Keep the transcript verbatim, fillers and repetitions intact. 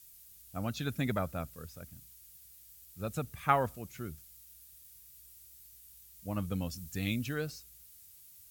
I want you to think about that for a second. That's a powerful truth. One of the most dangerous